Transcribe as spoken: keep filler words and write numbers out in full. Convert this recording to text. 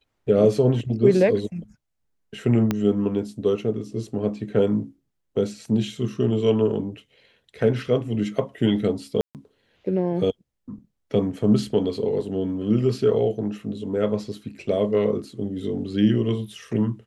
Ja, ist auch nicht nur das. Also Relaxen. ich finde, wenn man jetzt in Deutschland ist, ist man hat hier kein, meistens nicht so schöne Sonne und keinen Strand, wo du dich abkühlen kannst. Dann, Genau. äh, dann vermisst man das auch. Also man will das ja auch und ich finde, so Meerwasser ist viel klarer als irgendwie so im See oder so zu schwimmen.